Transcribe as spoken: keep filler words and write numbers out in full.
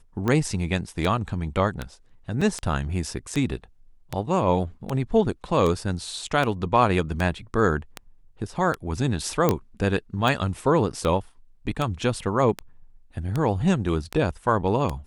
racing against the oncoming darkness, and this time he succeeded. Although, when he pulled it close and straddled the body of the magic bird, his heart was in his throat that it might unfurl itself, become just a rope, and hurl him to his death far below.